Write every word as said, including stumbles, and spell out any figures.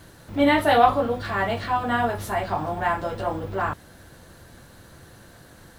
ไม่แน่ใจว่าคุณลูกค้าได้เข้าหน้าเว็บไซต์ของโรงแรมโดยตรงหรือเปล่า